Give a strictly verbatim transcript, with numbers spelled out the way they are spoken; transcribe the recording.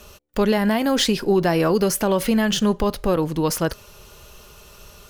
Podľa najnovších údajov dostalo finančnú podporu v dôsledku